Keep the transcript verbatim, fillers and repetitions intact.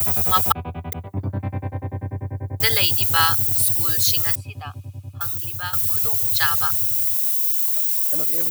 ꯃꯄꯥꯟꯗ ꯂꯩꯔꯤꯕ ꯁ꯭ꯀꯨꯜꯁꯤꯡ ꯑꯁꯤꯗ ꯐꯪꯂꯤꯕ ꯈꯨꯗꯣꯡꯆꯥꯕ